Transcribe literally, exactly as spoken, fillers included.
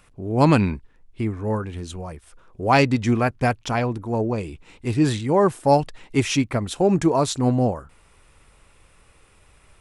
"Woman," he roared at his wife, "why did you let that child go away? It is your fault if she comes home to us no more."